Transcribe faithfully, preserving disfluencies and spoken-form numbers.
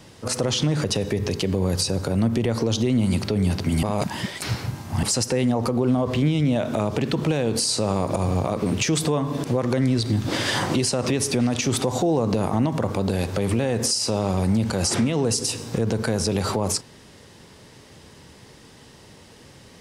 Страшны, хотя опять-таки бывает всякое, но переохлаждение никто не отменял. В состоянии алкогольного опьянения притупляются чувства в организме, и, соответственно, чувство холода, оно пропадает, появляется некая смелость, эдакая залихватская.